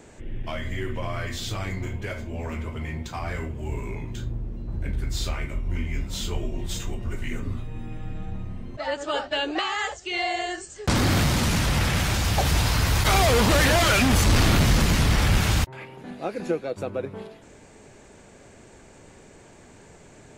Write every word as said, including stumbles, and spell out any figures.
I hereby sign the death warrant of an entire world, and consign a million souls to oblivion. That's what the mask is! Oh, great heavens! I can choke out somebody.